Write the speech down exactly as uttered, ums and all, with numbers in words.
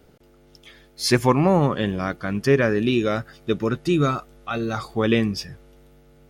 Se formó en la cantera de Liga Deportiva Alajuelense.